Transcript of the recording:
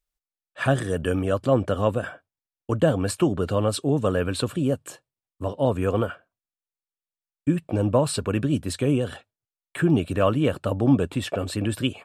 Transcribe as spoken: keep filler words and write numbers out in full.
Herredømme i Atlanterhavet, og dermed Storbritannias overlevelse og frihet, var avgjørende. Uten en base på de britiske øyer kunne ikke de allierte ha bombet Tysklands industri.